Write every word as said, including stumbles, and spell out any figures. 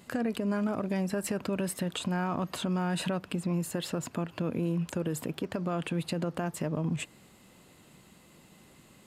Regionalna Organizacja Turystyczna otrzymała środki z Ministerstwa Sportu i Turystyki. To była oczywiście dotacja, bo musi